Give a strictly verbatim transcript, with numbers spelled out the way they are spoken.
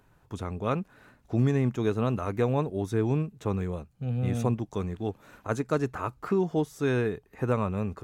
장관, 국민의힘 쪽에서는 나경원, 오세훈 전 의원이 음. 선두권이고 아직까지 다크호스에 해당하는